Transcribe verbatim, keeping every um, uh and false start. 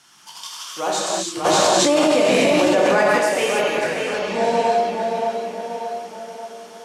Rush, rush, bacon with a breakfast bacon.